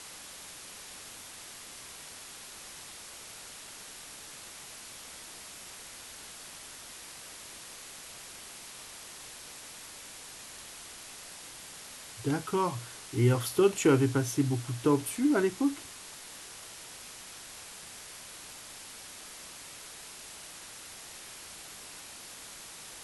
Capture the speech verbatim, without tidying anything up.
D'accord. Et Hearthstone, tu avais passé beaucoup de temps dessus à l'époque?